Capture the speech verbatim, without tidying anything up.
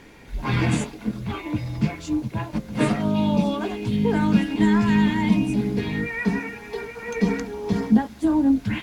But don't impress